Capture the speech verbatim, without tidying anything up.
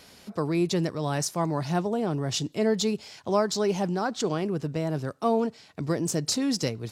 A region that relies far more heavily on Russian energy largely have not joined with a ban of their own, and Britain said Tuesday would